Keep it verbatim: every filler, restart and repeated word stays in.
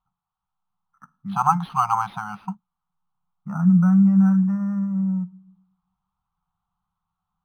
Sen hangisini oynamayı seviyorsun? Yani ben genelde